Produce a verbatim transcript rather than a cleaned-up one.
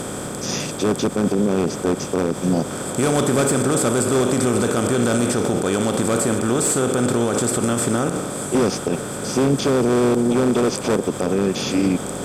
ceea ce pentru noi este extraordinar. E o motivație în plus? Aveți două titluri de campion, dar nici o cupă. E o motivație în plus pentru acest turneu final? Este. Sincer, eu îmi doresc foarte tare și